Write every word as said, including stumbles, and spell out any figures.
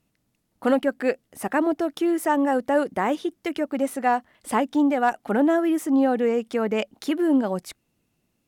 この曲、坂本九さんが歌う大ヒット曲ですが、最近ではコロナウイルスによる影響で気分が落ち